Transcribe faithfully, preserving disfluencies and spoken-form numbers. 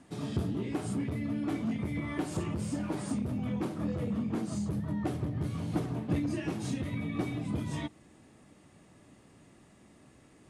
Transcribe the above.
It's been a year since I've seen your face. Things have changed, but you